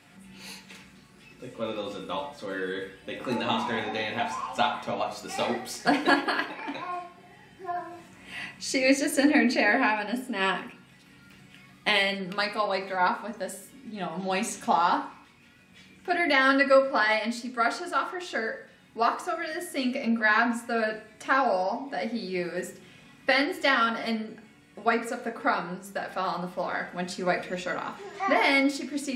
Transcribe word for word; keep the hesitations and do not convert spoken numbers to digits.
Like one of those adults where they clean the house during the day and have Zach to watch the soaps. She was just in her chair having a snack. And Michael wiped her off with this, you know, moist cloth. Put her down to go play, and she brushes off her shirt, walks over to the sink and grabs the towel that he used, bends down and wipes up the crumbs that fell on the floor when she wiped her shirt off. Then she proceeds